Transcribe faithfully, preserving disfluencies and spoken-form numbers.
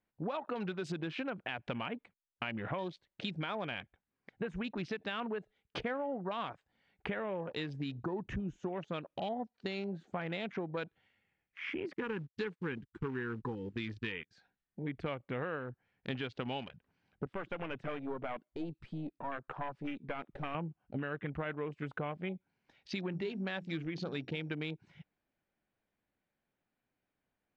Welcome to this edition of At the Mic. I'm your host, Keith Malinak. This week we sit down with Carol Roth. Carol is the go-to source on all things financial, but she's got a different career goal these days. We talk to her in just a moment. But first I want to tell you about A P R coffee dot com, American Pride Roasters Coffee. See, when Dave Matthews recently came to me